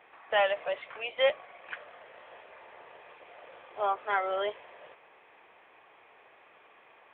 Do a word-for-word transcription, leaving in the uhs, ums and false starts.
that if I squeeze it, well, not really.